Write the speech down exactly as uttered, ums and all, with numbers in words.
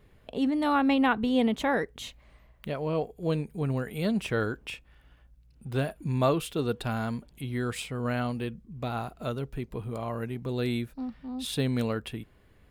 even though I may not be in a church. Yeah, well, when, when we're in church, that most of the time you're surrounded by other people who already believe mm-hmm. similar to you.